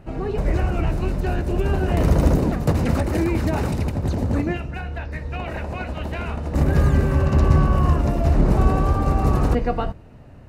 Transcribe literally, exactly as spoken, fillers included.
¡Pelado, la concha de tu madre! ¡Déjate vista! ¡Primera planta, sensor, refuerzo ya! ¡Ah! ¡Ah!